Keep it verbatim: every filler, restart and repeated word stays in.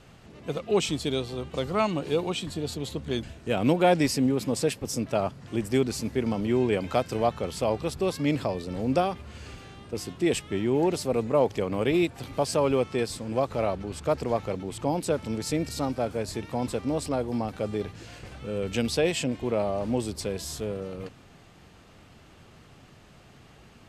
Это очень интересная программа и очень интересное выступление. Jā, nu gaidīsim jūs no sešpadsmitā līdz divdesmit pirmajam jūlijam katru vakaru Saulkrastos, Minhausen undā. Tas ir tieši pie jūras, varat braukt jau no rīta, pasauļoties, un vakarā būs, katru vakaru būs koncerti, un visinteresantākais ir koncerta noslēgumā, kad ir uh, jam session, kurā muzicēs uh,